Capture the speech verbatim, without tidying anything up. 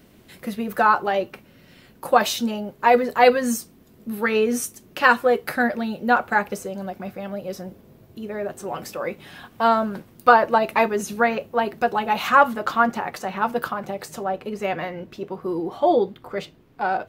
because we've got like questioning. I was I was raised Catholic, currently not practicing, and like my family isn't either. That's a long story. Um, but like I was ra- like, but like I have the context. I have the context to like examine people who hold Christ- uh,